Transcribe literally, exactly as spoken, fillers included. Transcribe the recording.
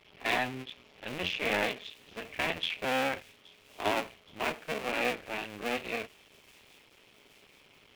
and initiate the transfer of microwave and radio